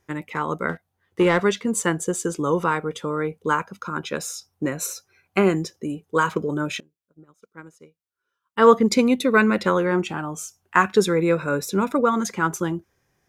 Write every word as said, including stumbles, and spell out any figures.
schizophrenic caliber. The average consensus is low vibratory, lack of consciousness, and the laughable notion of male supremacy. I will continue to run my Telegram channels, act as radio host, and offer wellness counseling